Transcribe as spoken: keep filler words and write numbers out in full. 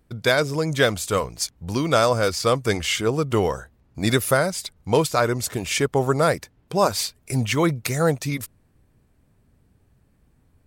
Dazzling gemstones. Blue Nile has something she'll adore. Need it fast? Most items can ship overnight. Plus, enjoy guaranteed